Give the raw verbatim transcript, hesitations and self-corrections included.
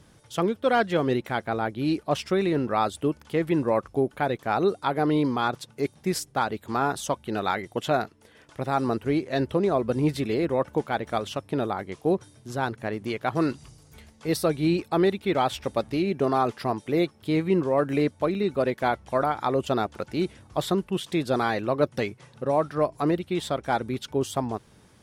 संयुक्त राज्य अमेरिकाका लागि अस्ट्रेलियन राजदूत केभिन रडको कार्यकाल आगामी मार्च एकतीस तारिखमा सकिन लागेको छ। प्रधानमन्त्री एन्थोनी अल्बनिजीले रडको कार्यकाल सकिन लागेको जानकारी दिएका हुन्। यसअघि अमेरिकी राष्ट्रपति डोनाल्ड ट्रम्पले केभिन रडले पहिले गरेका कड़ा आलोचनाप्रति असन्तुष्टि जनाए लगत्तै रड र अमेरिकी सरकार बीचको सम्मत